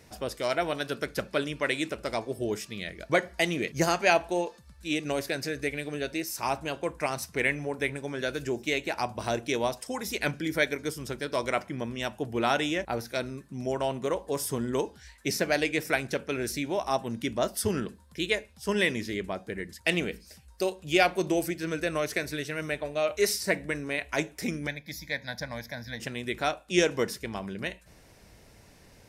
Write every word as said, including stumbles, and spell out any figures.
आसपास क्या हो रहा है, वरना जब तक चप्पल नहीं पड़ेगी तब तक आपको होश नहीं आएगा। बट एनीवे यहाँ पे आपको ये नॉइस कैंसलेशन देखने को मिल जाती है, साथ में आपको ट्रांसपेरेंट मोड देखने को मिल जाता है, जो कि है कि आप बाहर की आवाज थोड़ी सी एम्पलीफाई करके सुन सकते हैं। तो अगर आपकी मम्मी आपको बुला रही है, आप इसका मोड ऑन करो और सुन लो, इससे पहले कि फ्लाइंग चप्पल रिसीव हो आप उनकी बात सुन लो, ठीक है, सुन लेनी चाहिए बात पेरेंट्स। एनीवे तो ये आपको दो फीचर्स मिलते हैं नॉइस कैंसिलेशन में। मैं कहूंगा इस सेगमेंट में आई थिंक मैंने किसी का इतना अच्छा नॉइस कैंसिलेशन नहीं देखा ईयरबड्स के मामले में।